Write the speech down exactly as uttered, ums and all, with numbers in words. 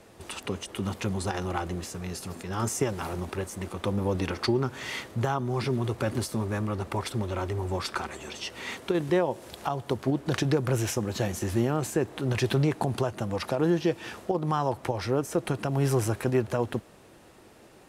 to, to na čemu zajedno radim i sa ministrom financija, naravno predsjednik o tome vodi računa, da možemo do petnaestog novembra da počnemo da radimo Vožd Karađorđe. To je deo autoput, znači deo brze saobraćajnice, izvinjavam se, znači to nije kompletan Vožd Karađorđe, od Malog Požarevca, to je tamo izlazak kad idete autoput